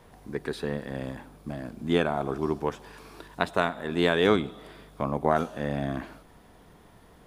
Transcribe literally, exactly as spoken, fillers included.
de que se eh, diera a los grupos hasta el día de hoy, con lo cual eh,